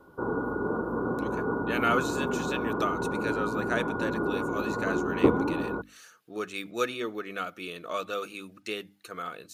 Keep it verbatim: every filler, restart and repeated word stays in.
Okay. Yeah, and I was just interested in your thoughts because I was like, hypothetically, if all these guys weren't able to get in, would he, would he or would he not be in? Although he did come out and